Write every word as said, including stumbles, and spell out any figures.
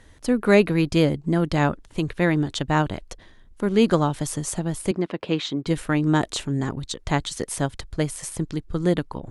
Sir Gregory did, no doubt, think very much about it, for legal offices have a signification differing much from that which attaches itself to places simply political.